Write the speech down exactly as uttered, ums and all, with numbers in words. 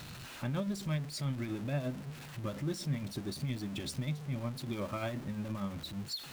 I know this might sound really bad, but listening to this music just makes me want to go hide in the mountains.